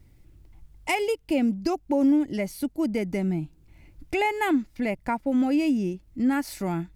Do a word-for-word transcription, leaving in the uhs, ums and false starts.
Elikem do kpo nu le sukudede me. Kle nam ƒle kaƒomɔ yeye na srɔ̃a.